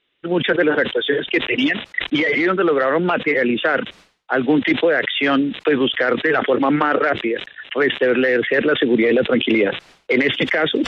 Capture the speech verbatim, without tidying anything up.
muchas de las actuaciones que tenían, y ahí es donde lograron materializar algún tipo de acción, pues buscar de la forma más rápida restablecer la seguridad y la tranquilidad. En este caso,